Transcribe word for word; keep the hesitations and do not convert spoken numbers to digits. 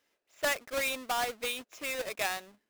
Set green by V two again.